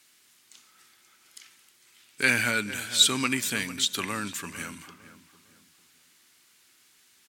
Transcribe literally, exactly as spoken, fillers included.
They had so many things to learn from him.